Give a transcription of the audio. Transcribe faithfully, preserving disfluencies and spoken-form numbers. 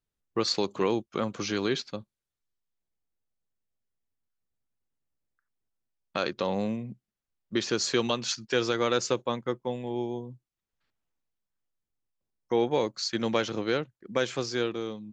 Russell Crowe é um pugilista? Ah, então viste esse filme antes de teres agora essa panca com o, com o boxe e não vais rever? Vais fazer. hum,